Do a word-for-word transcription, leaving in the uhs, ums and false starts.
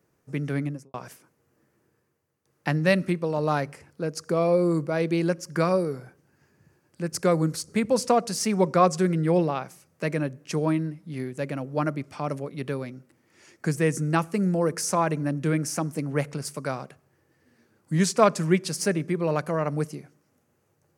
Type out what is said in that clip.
been doing in his life. And then people are like, let's go, baby, let's go. Let's go. When people start to see what God's doing in your life, they're going to join you. They're going to want to be part of what you're doing. Because there's nothing more exciting than doing something reckless for God. When you start to reach a city, people are like, all right, I'm with you.